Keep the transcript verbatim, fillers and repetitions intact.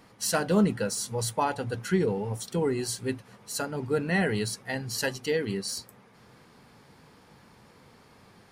Sardonicus was part of the trio of stories with Sanguinarius and Sagittarius.